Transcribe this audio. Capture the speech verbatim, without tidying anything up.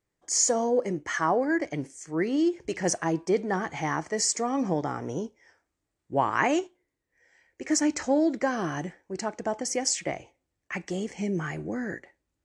so empowered and free because I did not have this stronghold on me. Why? Because I told God, we talked about this yesterday, I gave him my word.